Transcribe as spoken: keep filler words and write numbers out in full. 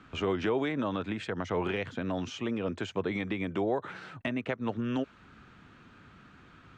sowieso in. Dan het liefst zeg maar zo rechts en dan slingeren tussen wat dingen, dingen door. En ik heb nog nooit